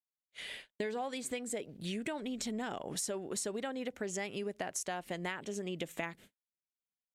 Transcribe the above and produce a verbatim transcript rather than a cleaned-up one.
There's all these things that you don't need to know. So, so we don't need to present you with that stuff, and that doesn't need to fact